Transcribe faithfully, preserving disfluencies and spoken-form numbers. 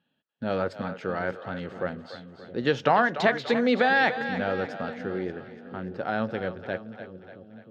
No, that's not true. I have plenty of friends. They just aren't texting me back. No, that's not true either. I'm t- I don't think I've been texting.